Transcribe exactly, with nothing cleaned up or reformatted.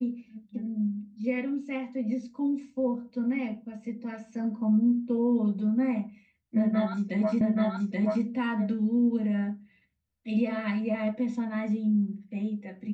que gera um certo desconforto, né, com a situação como um todo, né, da, da, Nossa, da, da, da, da ditadura. E a, e a personagem feita